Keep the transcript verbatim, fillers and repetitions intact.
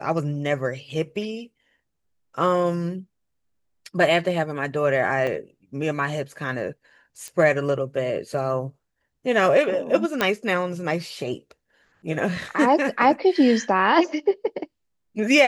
I was never hippie. Um, but after having my daughter, I me and my hips kind of spread a little bit. So, you know, it it Oh, was a nice now, it was a nice shape, you know. I I could use that. Yeah,